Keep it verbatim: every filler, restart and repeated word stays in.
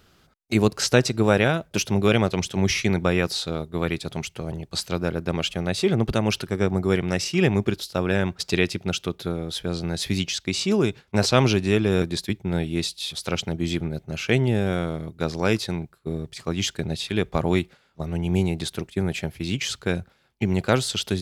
И вот, кстати говоря, то, что мы говорим о том, что мужчины боятся говорить о том, что они пострадали от домашнего насилия, ну, потому что, когда мы говорим насилие, мы представляем стереотипно что-то, связанное с физической силой. На самом же деле, действительно, есть страшно абьюзивные отношения, газлайтинг, психологическое насилие, порой оно не менее деструктивно, чем физическое. И мне кажется, что